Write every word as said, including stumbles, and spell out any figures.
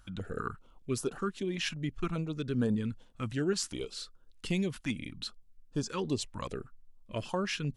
to her was that Hercules should be put under the dominion of Eurystheus, king of Thebes, his eldest brother, a harsh and